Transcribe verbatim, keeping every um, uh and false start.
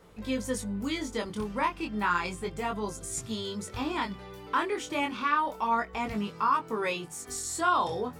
gives us wisdom to recognize the devil's schemes and understand how our enemy operates so